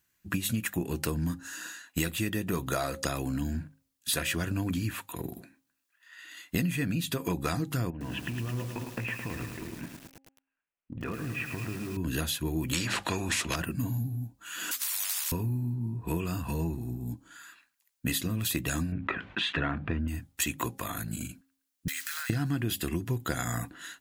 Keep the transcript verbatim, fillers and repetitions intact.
Písničku o tom, jak jede do Galtownu za švarnou dívkou. Jenže místo o Galtownu zpívalo o Ashfordu. Do Ashfordu za svou dívkou švarnou. Hou, hola, hou, myslel si Dank strápeně při kopání. Jáma dost hluboká,